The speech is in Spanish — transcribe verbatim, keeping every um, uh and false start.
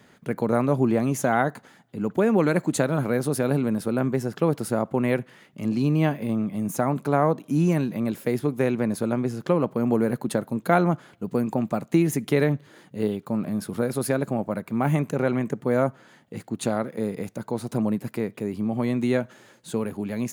recordando a Julián Isaac. Eh, lo pueden volver a escuchar en las redes sociales del Venezuelan Business Club. Esto se va a poner en línea en, en SoundCloud y en, en el Facebook del Venezuelan Business Club. Lo pueden volver a escuchar con calma, lo pueden compartir si quieren eh, con, en sus redes sociales, como para que más gente realmente pueda escuchar eh, estas cosas tan bonitas que, que dijimos hoy en día sobre Julián Isaac.